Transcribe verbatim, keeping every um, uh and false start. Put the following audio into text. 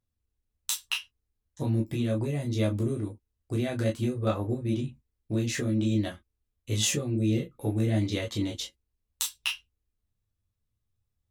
Omupiira gw'erangi ya bururu guri ahagati y'obubaho bubiri bw'eshonda ina ezishongwire obw'erangi ya kinekye.